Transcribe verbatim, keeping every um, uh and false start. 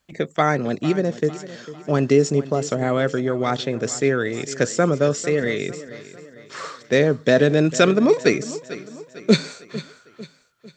You could find one, even if it's on Disney Plus or however you're watching the series, 'cause some of those series, they're better than some of the movies.